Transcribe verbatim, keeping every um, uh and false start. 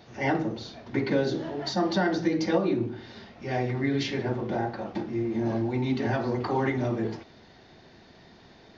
anthems, because sometimes they tell you, yeah, you really should have a backup. You, you know, we need to have a recording of it.